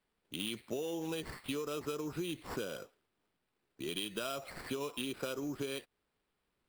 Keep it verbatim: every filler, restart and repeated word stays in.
и полностью разоружиться, передав все их оружие